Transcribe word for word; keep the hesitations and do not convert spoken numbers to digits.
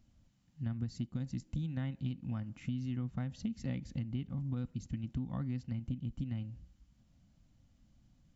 Number sequence is T nine eight one three zero five six X and date of birth is twenty-two August nineteen eighty-nine.